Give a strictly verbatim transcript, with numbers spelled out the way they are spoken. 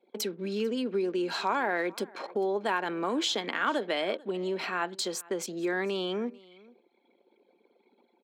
it's really, really hard to pull that emotion out of it when you have just this yearning